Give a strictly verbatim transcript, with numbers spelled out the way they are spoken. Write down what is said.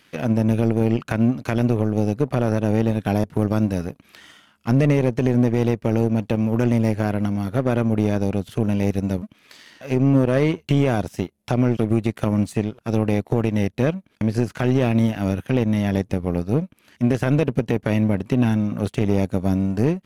அந்த நிகழ்வுகள் கண் கலந்து கொள்வதற்கு பல தடவை எனக்கு அழைப்புகள் வந்தது. அந்த நேரத்தில் இருந்த வேலைப்பளு மற்றும் உடல்நிலை காரணமாக வர முடியாத ஒரு சூழ்நிலை இருந்தோம். இம்முறை டிஆர்சி தமிழ் ரெஃப்யூஜி கவுன்சில் அதனுடைய கோஆர்டினேட்டர் மிஸ்ஸஸ் கல்யாணி அவர்கள் என்னை அழைத்த பொழுது இந்த சந்தர்ப்பத்தை பயன்படுத்தி நான் ஆஸ்திரேலியாவுக்கு வந்து